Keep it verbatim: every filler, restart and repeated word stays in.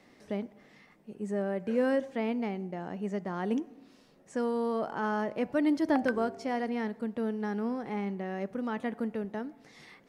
friend. He's a dear friend and uh, he's a darling. So ఎప్పటి నుంచో తనతో work చేయాలని అనుకుంటూ ఉన్నాను అండ్ ఎప్పుడు మాట్లాడుకుంటూ ఉంటాం.